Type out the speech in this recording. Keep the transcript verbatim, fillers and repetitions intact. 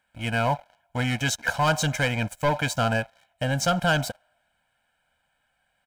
you know, where you're just concentrating and focused on it. And then sometimes